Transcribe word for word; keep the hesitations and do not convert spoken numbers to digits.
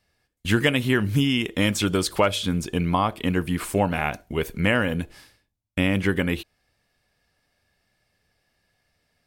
You're going to hear me answer those questions in mock interview format with Marin, and you're going to